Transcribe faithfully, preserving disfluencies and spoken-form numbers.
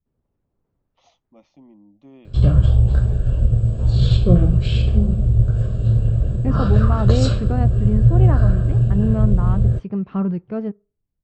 말씀인데, 그래서 뭔가 내 주변에 들리는 소리라든지 아니면 나한테 지금 바로 느껴지는